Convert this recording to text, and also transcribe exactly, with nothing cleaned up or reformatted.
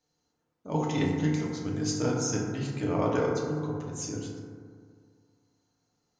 Auch die Entwicklungsminister sind nicht gerade als unkompliziert.